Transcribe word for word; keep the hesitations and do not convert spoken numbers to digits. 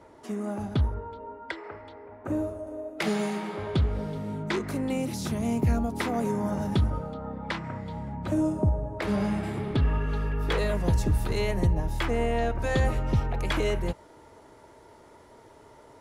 You are, you, yeah. You can need a drink, I'ma pour you one. You, yeah. Feel what you feel and I feel, babe. I can hear it.